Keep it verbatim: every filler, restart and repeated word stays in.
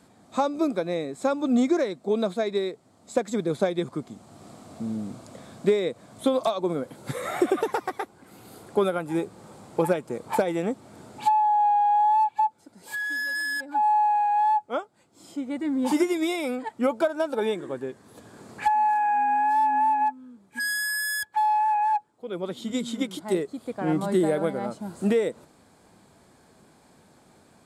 半分かねさんぶんのにぐらいこんな塞いで下唇で塞いで吹く気、うん、でそのあごめんごめんこんな感じで押さえて塞いでね。ひげで見えん。ひげで見えん。横からなんとか見えんかこうやって。今度またひげひげ切って、はい、切ってからもう一回お願いします。で。